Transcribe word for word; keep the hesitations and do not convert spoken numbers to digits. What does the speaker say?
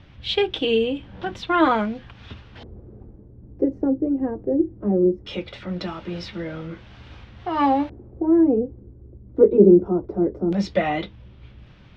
Shiki, what's wrong? Did something happen? I was kicked from Dobby's room. Oh, why? For eating Pop-Tarts on his bed.